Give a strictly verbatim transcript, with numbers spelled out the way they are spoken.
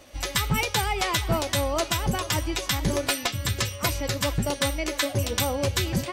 আমায় দয়া করো বাবা আজিজ সানুরি আশেক ভক্তগণের তুমি হও